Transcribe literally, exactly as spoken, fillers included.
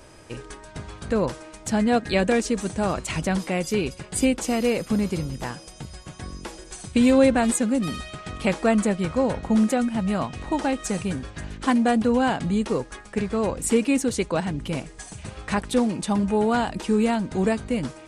또 저녁 여덟 시부터 자정까지 세 차례 보내드립니다. 브이오에이 방송은 객관적이고 공정하며 포괄적인 한반도와 미국 그리고 세계 소식과 함께 각종 정보와 교양, 오락 등